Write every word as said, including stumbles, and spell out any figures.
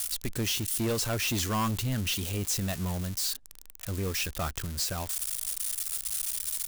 It's because she feels how she's wronged him. She hates him at moments, Alyosha thought to himself.